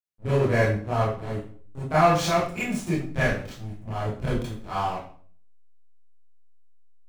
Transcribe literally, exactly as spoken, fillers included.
Know then, thou knight, that thou shalt instant perish with my potent arm.